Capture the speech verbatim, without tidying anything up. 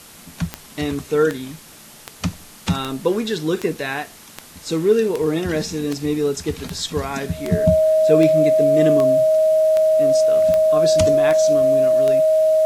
M thirty. Um, but we just looked at that. So really what we're interested in is maybe let's get the describe here so we can get the minimum and stuff. Obviously the maximum we don't really